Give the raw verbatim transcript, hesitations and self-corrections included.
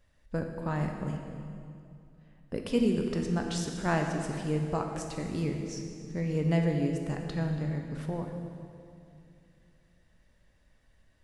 but quietly. But Kitty looked as much surprised as if he had boxed her ears, for he had never used that tone to her before.